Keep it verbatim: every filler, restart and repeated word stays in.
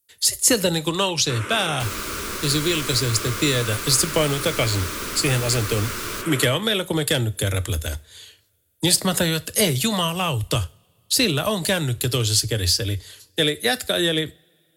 Sitten sieltä niin kuin nousee pää ja se vilkaisee sitä tietä. Ja sitten se painuu takaisin siihen asentoon, mikä on meillä, kun me kännykkää räplätään. Ja sitten mä tajuin, että ei jumalauta, sillä on kännykkä toisessa kädessä. Eli, eli jätkä ajeli